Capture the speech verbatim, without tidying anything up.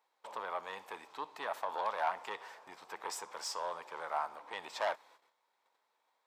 veramente di tutti, a favore anche di tutte queste persone che verranno. Quindi certo.